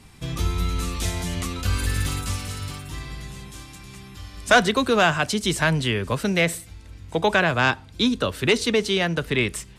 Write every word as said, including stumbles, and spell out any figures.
さあ時刻ははちじさんじゅうごふんです。ここからはイートフレッシュベジー&フルーツ